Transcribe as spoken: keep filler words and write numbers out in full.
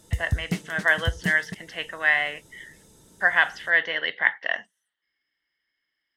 that maybe some of our listeners can take away, perhaps for a daily practice?